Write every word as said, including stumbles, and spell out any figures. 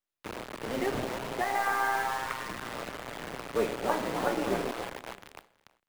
Wait, what? What are you doing?